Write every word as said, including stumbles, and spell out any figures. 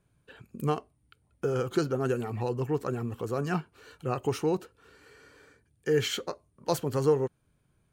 Na, közben nagyanyám haldoklott, anyámnak az anyja, rákos volt, és azt mondta az orvos,